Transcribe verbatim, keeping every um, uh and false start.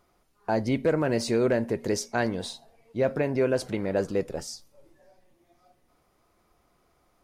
Allí permaneció durante tres años y aprendió las primeras letras.